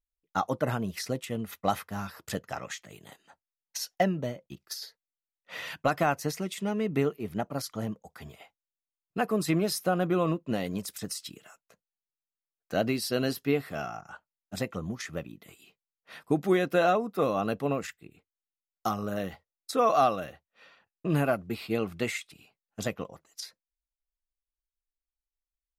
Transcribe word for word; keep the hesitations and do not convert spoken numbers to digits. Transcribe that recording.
a otrhaných slečen v plavkách před Karlštejnem. Z M B X. Plakát se slečnami byl i v naprasklém okně. Na konci města nebylo nutné nic předstírat. Tady se nespěchá, řekl muž ve výdeji. Kupujete auto a ne ponožky. Ale, co ale? Nerad bych jel v dešti, řekl otec.